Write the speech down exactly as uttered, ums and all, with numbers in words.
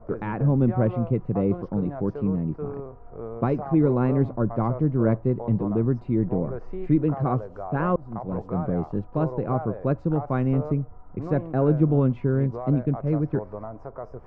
Your at-home impression kit today for only fourteen ninety-five. Bite Clear liners are doctor-directed and delivered to your door. Treatment costs thousands less than braces, plus they offer flexible financing, accept eligible insurance, and you can pay with your